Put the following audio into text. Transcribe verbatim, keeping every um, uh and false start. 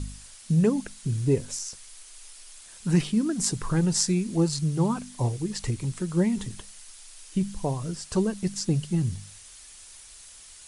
Note this. The human supremacy was not always taken for granted. He paused to let it sink in.